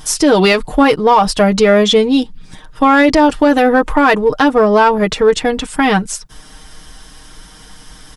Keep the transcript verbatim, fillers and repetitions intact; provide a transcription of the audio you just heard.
Still, we have quite lost our dear Eugenie, for I doubt whether her pride will ever allow her to return to France.